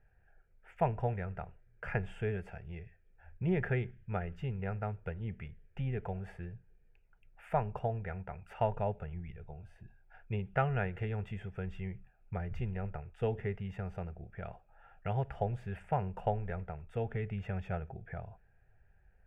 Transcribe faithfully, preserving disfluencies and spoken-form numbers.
放空两档看衰的产业，你也可以买进两档本益比低的公司，放空两档超高本益比的公司。你当然也可以用技术分析买进两档周 K D 向上的股票，然后同时放空两档周 K D 向下的股票。